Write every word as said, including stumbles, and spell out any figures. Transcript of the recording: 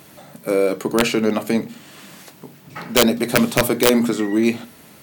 uh, progression, and I think then it became a tougher game because we